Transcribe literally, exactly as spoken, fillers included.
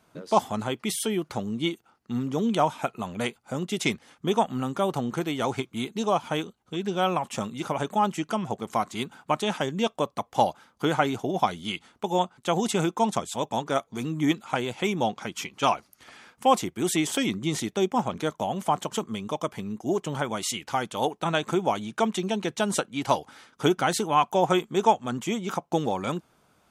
北韓係必須要同意唔擁有核能力。響之前，美國唔能夠同佢哋有協議，呢個係佢哋嘅立場，以及係關注今後嘅發展，或者係呢一個突破，佢係好懷疑。不過就好似佢剛才所講嘅，永遠係希望係存在。科茨表示，雖然現時對北韓嘅講法作出明確嘅評估，仲係為時太早，但係佢懷疑金正恩嘅真實意圖。佢解釋話，過去美國民主以及共和兩